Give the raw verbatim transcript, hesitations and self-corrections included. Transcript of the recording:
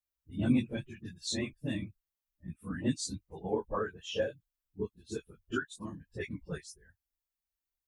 The young inventor did the same thing, and for an instant the lower part of the shed looked as if a dirt storm had taken place there.